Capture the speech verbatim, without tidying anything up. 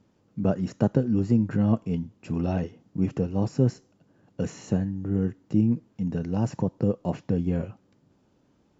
but it started losing ground in July with the losses accelerating in the last quarter of the year